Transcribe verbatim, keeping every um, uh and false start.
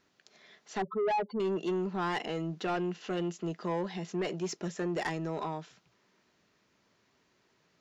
Sakura Teng Ying Hua and John Fearns Nicoll has met this person that I know of